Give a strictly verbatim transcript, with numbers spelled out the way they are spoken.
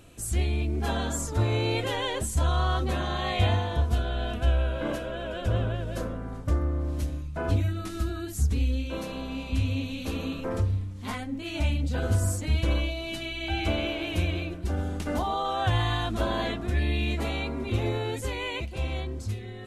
Sing the sweetest song I ever heard. You speak, and the angels sing. Or am I breathing music into